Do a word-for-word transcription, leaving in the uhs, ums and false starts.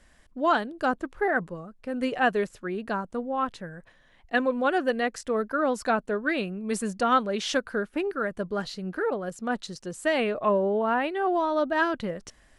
One got the prayer book, and the other three got the water. And when one of the next-door girls got the ring, Missus Donnelly shook her finger at the blushing girl as much as to say, "Oh, I know all about it."